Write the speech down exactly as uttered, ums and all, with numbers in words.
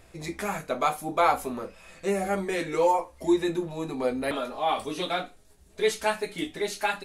de carta, bafo-bafo, mano. Era a melhor coisa do mundo, mano. Mano, ó, vou jogar três cartas aqui, três cartas.